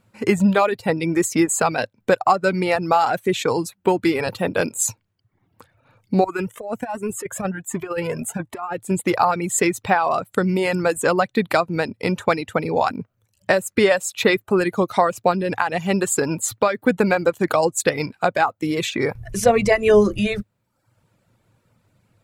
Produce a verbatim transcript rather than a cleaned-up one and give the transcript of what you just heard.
is not attending this year's summit, but other Myanmar officials will be in attendance. More than four thousand six hundred civilians have died since the army seized power from Myanmar's elected government in twenty twenty-one. S B S chief political correspondent Anna Henderson spoke with the member for Goldstein about the issue. Zoe Daniel, you've